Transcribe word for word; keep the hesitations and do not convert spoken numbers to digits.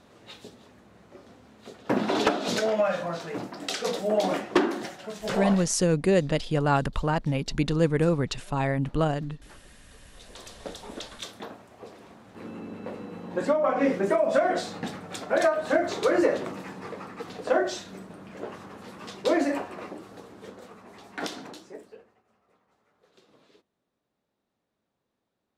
Good boy, Barkley. Good boy. Good boy. The Ren was so good that he allowed the Palatinate to be delivered over to fire and blood. Let's go, Barkley. Let's go. Search. Hurry up. Search. Where is it? Search. Where is it?